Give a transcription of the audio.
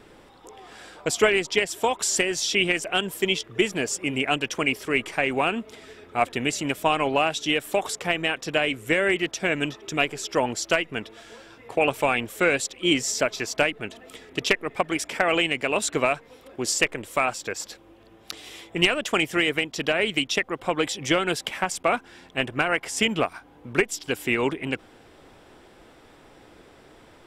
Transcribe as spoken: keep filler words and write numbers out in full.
Australia's Jess Fox says she has unfinished business in the under twenty-three K one. After missing the final last year, Fox came out today very determined to make a strong statement. Qualifying first is such a statement. The Czech Republic's Karolina Galoskova was second fastest. In the under twenty-three event today, the Czech Republic's Jonas Kasper and Marek Sindler blitzed the field in the